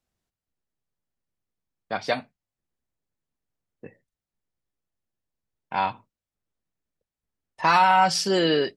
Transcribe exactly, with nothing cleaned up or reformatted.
比较香。对，好，它是